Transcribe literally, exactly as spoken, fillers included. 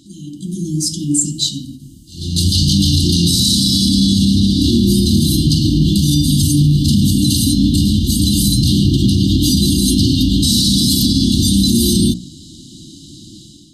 In the mainstream section.